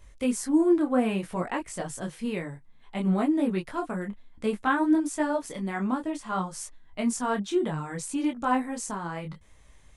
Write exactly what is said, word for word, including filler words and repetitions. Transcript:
They swooned away for excess of fear, and when they recovered, they found themselves in their mother's house and saw Judar seated by her side.